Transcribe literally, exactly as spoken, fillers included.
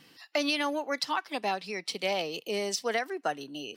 And you know, what we're talking about here today is what everybody needs.